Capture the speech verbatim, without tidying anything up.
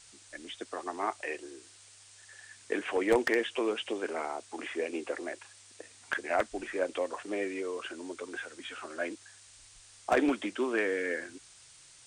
en este programa el, el follón que es todo esto de la publicidad en Internet. En general, publicidad en todos los medios, en un montón de servicios online. Hay multitud de,